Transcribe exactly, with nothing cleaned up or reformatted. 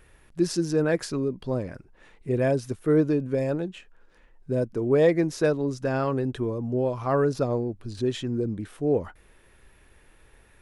This is an excellent plan. It has the further advantage that the wagon settles down into a more horizontal position than before.